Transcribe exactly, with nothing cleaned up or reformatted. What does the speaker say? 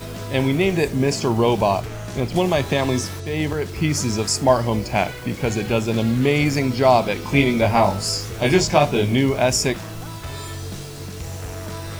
and we named it Mister Robot. And it's one of my family's favorite pieces of smart home tech because it does an amazing job at cleaning the house. I just got the new Essek